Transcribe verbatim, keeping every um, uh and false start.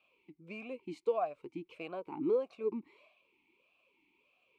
vilde historier for de kvinder, der er med i klubben.